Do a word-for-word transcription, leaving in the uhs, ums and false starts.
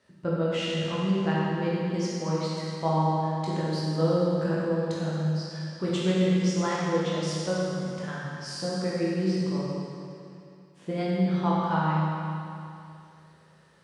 emotion, only evacuating his voice to fall to those low guttural tones which render his language as spoken in tongues so very musical. Then Hawkeye